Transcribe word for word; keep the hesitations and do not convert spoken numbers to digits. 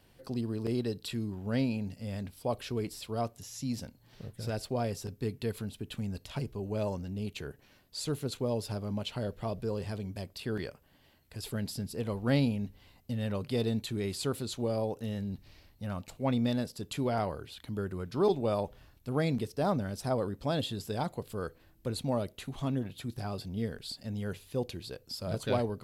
related to rain and fluctuates throughout the season. Okay. So that's why it's a big difference between the type of well and the nature. Surface wells have a much higher probability of having bacteria because, for instance, it'll rain and it'll get into a surface well in, you know, twenty minutes to two hours compared to a drilled well. The rain gets down there. That's how it replenishes the aquifer, but it's more like two hundred to two thousand years, and the earth filters it. So that's okay. why we're